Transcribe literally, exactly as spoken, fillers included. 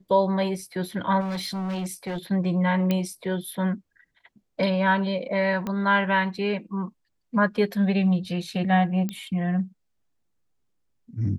mutlu olmayı istiyorsun, anlaşılmayı istiyorsun, dinlenmeyi istiyorsun. E, yani e, bunlar bence m- maddiyatın veremeyeceği şeyler diye düşünüyorum.